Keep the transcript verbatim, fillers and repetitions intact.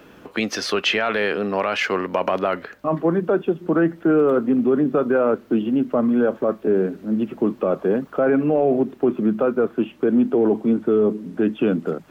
locuințe sociale în orașul Babadag. Am pornit acest proiect din dorința de a sprijini familiile aflate în dificultate, care nu au avut posibilitatea să-și permită o locuință decentă.